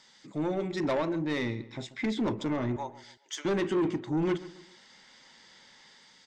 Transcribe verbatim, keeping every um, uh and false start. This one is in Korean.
건강검진 나왔는데 다시 필 수는 없잖아. 이거 주변에 좀 이렇게 도움을